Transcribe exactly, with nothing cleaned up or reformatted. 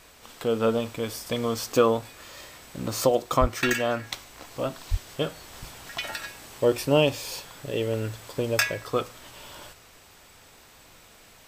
because I think this thing was still in the salt country then. But yep, works nice. I even cleaned up that clip.